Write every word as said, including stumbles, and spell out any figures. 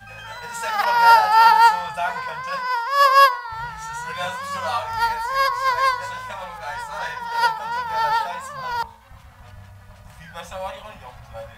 Das ist einfach geil, als man das so sagen könnte. Das ist so ganz so laut. Das kann man doch gar nicht sein. Da kommt doch keiner Scheiß machen. Viel besser war die auch nicht auf dem Seite.